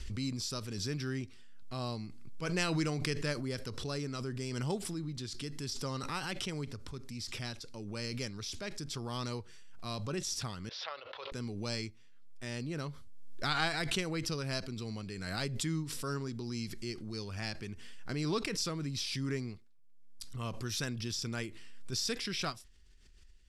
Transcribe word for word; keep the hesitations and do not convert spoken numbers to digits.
Embiid and stuff in his injury. Um, but now we don't get that. We have to play another game, and hopefully we just get this done. I, I can't wait to put these cats away. Again, respect to Toronto, uh, but it's time. It's time to put them away. And, you know, I, I can't wait till it happens on Monday night. I do firmly believe it will happen. I mean, look at some of these shooting uh, percentages tonight. The Sixers shot